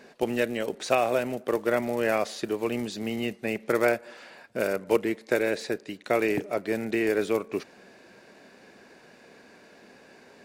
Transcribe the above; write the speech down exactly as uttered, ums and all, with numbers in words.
poměrně obsáhlému programu. Já si dovolím zmínit nejprve body, které se týkaly agendy rezortu